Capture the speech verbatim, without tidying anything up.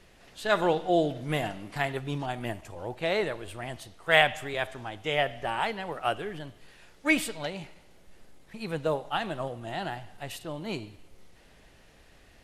several old men kind of be my mentor, okay? There was Rancid Crabtree after my dad died, and there were others. And recently, even though I'm an old man, I, I still need